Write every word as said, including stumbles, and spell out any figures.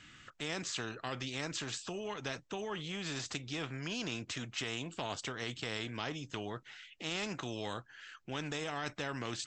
answer are the answers Thor that Thor uses to give meaning to Jane Foster, aka Mighty Thor, and Gorr when they are at their most